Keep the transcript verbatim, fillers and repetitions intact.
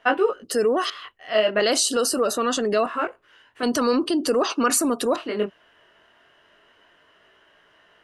هدوء تروح آه، بلاش الأقصر وأسوان عشان الجو حر. فانت ممكن تروح مرسى مطروح لأن